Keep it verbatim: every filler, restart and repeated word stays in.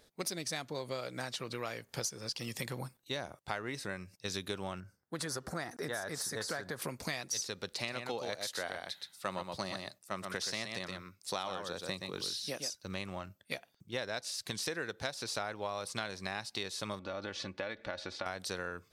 What's an example of a natural derived pesticide? Can you think of one? Yeah, pyrethrin is a good one. Which is a plant. It's, yeah, it's, it's extracted it's a, from plants. It's a botanical, botanical extract, extract from, from a plant, plant from, from chrysanthemum, chrysanthemum flowers, flowers, I think, I think was yes. the main one. Yeah. Yeah, that's considered a pesticide while it's not as nasty as some of the other synthetic pesticides that are